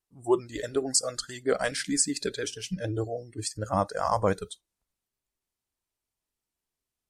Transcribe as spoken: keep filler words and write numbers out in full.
wurden die Änderungsanträge einschließlich der technischen Änderungen durch den Rat erarbeitet.